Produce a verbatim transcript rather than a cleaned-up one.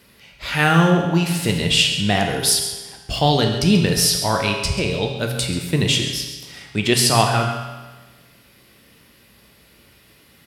How we finish matters. Paul and Demas are a tale of two finishes. We just saw how